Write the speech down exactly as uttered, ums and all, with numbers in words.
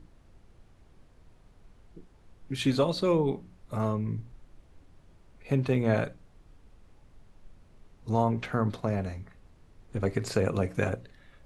She's also um, hinting at long-term planning, if I could say it like that.